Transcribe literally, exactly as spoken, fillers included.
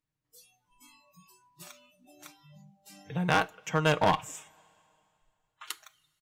Did I not turn that off?